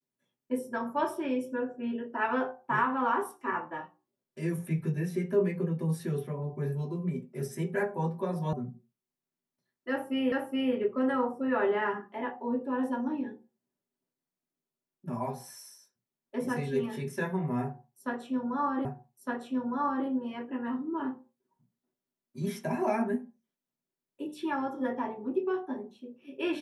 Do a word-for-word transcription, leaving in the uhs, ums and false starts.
Porque se não fosse isso, meu filho tava, tava lascada. Eu fico desse jeito também quando eu tô ansioso pra alguma coisa e vou dormir. Eu sempre acordo com as vozes. Meu filho, meu filho, quando eu fui olhar, era oito horas da manhã. Nossa, Eu só isso ainda tinha, tinha que se arrumar. só tinha uma hora, só tinha uma hora e meia para me arrumar. E estar lá, né? E tinha outro detalhe muito importante. E